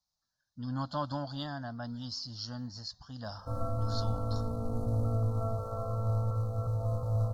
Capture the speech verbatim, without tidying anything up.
Nous n'entendons rien à manier ces jeunes esprits-là, nous autres.